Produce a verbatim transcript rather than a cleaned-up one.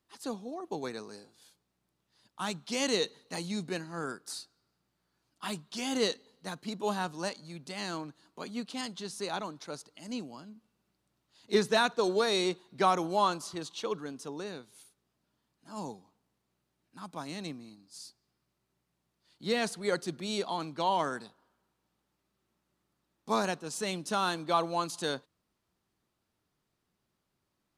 That's a horrible way to live. I get it that you've been hurt. I get it that people have let you down, but you can't just say, I don't trust anyone. Is that the way God wants his children to live? No, not by any means. Yes, we are to be on guard, but at the same time, God wants to